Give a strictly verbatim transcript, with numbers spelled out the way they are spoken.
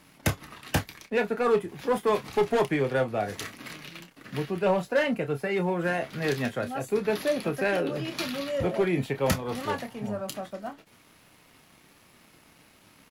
Як то кажуть, просто по попі його треба вдарити. Бо тут де гостреньке, то це його вже нижня частина. А тут де цей, то це до корінчика воно росло. Нема таких зараз, Саша, так?